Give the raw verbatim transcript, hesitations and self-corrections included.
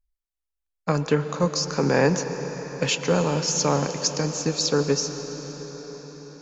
Under Cook's command, "Estrella" saw extensive service.